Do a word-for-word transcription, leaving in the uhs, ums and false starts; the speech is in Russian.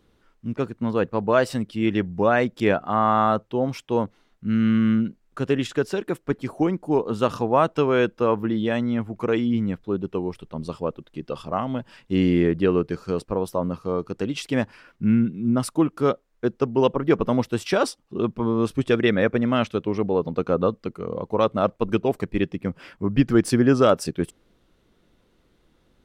ну, как это назвать, побасенки или байки о том, что м- католическая церковь потихоньку захватывает влияние в Украине, вплоть до того, что там захватывают какие-то храмы и делают их с православных католическими. М- насколько это было правдиво? Потому что сейчас, спустя время, я понимаю, что это уже была там такая, да, такая аккуратная артподготовка перед таким битвой цивилизаций. То есть